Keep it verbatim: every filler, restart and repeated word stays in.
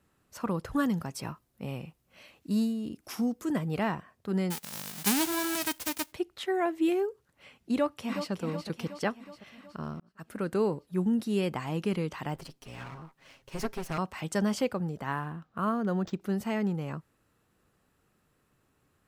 서로 통하는 거죠. 예. 이 구뿐 아니라 또는 Do you want me to take a picture of you? 이렇게 하셔도 이렇게, 좋겠죠? 이렇게, 이렇게, 이렇게. 어, 앞으로도 용기의 날개를 달아드릴게요. 계속해서 발전하실 겁니다. 아, 너무 기쁜 사연이네요.